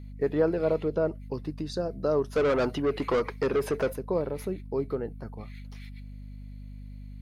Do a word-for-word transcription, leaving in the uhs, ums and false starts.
Herrialde garatuetan, otitisa da haurtzaroan antibiotikoak errezetatzeko arrazoi ohikoenetakoa.